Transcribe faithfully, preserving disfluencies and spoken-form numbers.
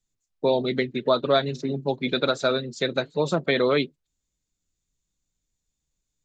Como mis veinticuatro años, estoy un poquito atrasado en ciertas cosas, pero hoy